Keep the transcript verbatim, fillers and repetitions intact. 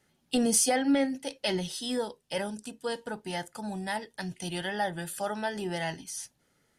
Inicialmente el ejido era un tipo de propiedad comunal anterior a las reformas liberales.